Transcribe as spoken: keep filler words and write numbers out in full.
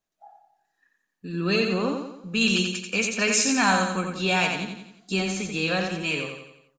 Luego, Bilic es traicionado por Giari, quien se lleva el dinero.